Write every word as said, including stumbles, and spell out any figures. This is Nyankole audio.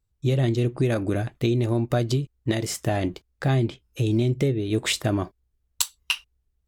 y'erangi erikwiragura teineho mpagi nari stand kandi eine entebe y'okushutamaho.